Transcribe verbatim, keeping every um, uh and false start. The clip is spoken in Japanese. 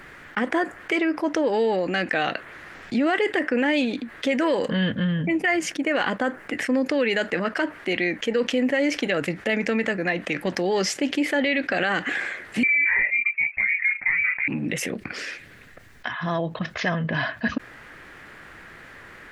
当たってることをなんか言われたくないけど、うんうん、潜在意識では当たってその通りだって分かってるけど潜在意識では絶対認めたくないっていうことを指摘されるからですよ。ああ、怒っちゃうんだ